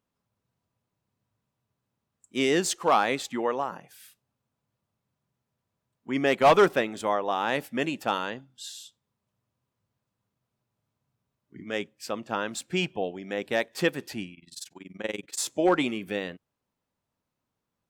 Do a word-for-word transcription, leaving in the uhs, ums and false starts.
Is Christ your life? We make other things our life many times. We make sometimes people, we make activities, we make sporting events.